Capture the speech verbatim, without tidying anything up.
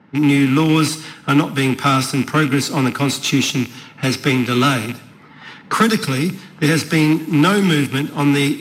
New laws are not being passed and progress on the Constitution has been delayed. Critically, there has been no movement on the